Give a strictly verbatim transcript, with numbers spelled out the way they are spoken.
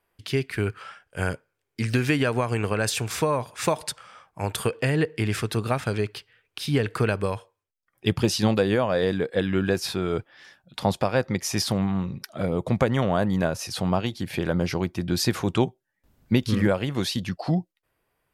que euh, il devait y avoir une relation fort, forte entre elle et les photographes avec qui elle collabore. Et précisons d'ailleurs, elle, elle le laisse euh, transparaître, mais que c'est son euh, compagnon, hein, Nina, c'est son mari qui fait la majorité de ses photos, mais qui mmh. lui arrive aussi du coup